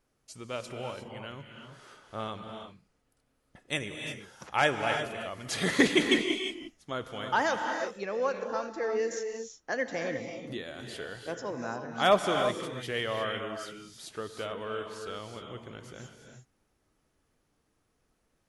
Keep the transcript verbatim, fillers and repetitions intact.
It's the best one, you know? Um, anyway, I like the commentary. That's my point. I have, you know what? The commentary is entertaining. Yeah, sure. That's all that matters. I also like J R, who's stroked out worse, so what, what can I say?